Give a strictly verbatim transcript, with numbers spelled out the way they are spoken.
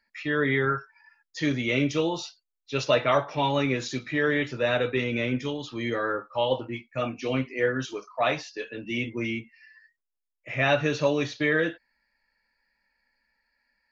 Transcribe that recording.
superior to the angels, just like our calling is superior to that of being angels. We are called to become joint heirs with Christ, if indeed we have his Holy Spirit.